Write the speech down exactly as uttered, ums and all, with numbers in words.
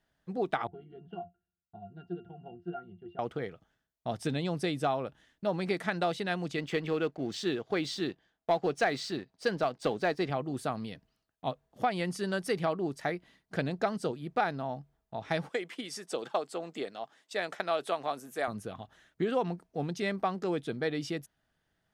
全部打回原状啊，那这个通膨自然也就消退了哦，只能用这一招了。那我们可以看到，现在目前全球的股市、汇市，包括债市，正早走在这条路上面哦。换言之呢，这条路才可能刚走一半哦。哦，还未必是走到终点哦。现在看到的状况是这样子哈、哦。比如说我们我们今天帮各位准备了一些